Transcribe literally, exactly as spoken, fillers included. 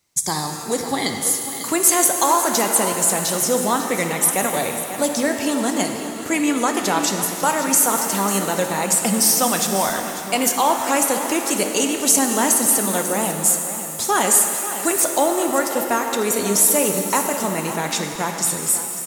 Style with Quince. Quince has all the jet-setting essentials you'll want for your next getaway, like European linen, premium luggage options, buttery soft Italian leather bags, and so much more. And is all priced at fifty to eighty percent less than similar brands. Plus, Quince only works with factories that use safe and ethical manufacturing practices.